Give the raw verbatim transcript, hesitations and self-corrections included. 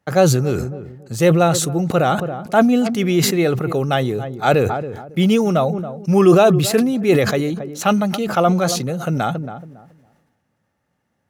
रागा जोङो जेब्ला सुबुंफोरा तामिल टिभि सिरियेलफोरखौ नायो आरो बिनि उनाव मुलुगआ बिसोरनि बेरेखायै सानथांखि खालामगासिनो होनना